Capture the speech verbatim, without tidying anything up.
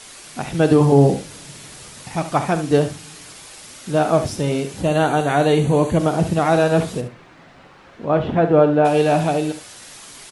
أحمده حق حمده لا أحصي ثناء عليه وكما أثنى على نفسه، وأشهد أن لا إله إلا